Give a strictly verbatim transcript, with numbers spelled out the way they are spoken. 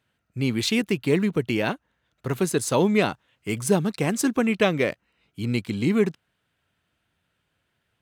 நீ விஷயத்தை கேள்விப்பட்டியா? Professor Soumya எக்ஸாம cancel பண்ணிட்டாங்க. இன்னிக்கு லீவ் எடுத்